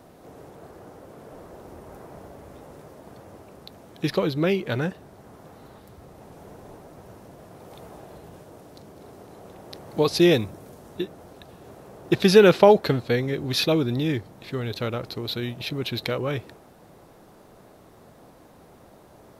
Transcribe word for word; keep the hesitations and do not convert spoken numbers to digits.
He's got his mate, hasn't he? What's he in? If he's in a Falcon thing, it will be slower than you if you're in a pterodactyl, so you should just get away.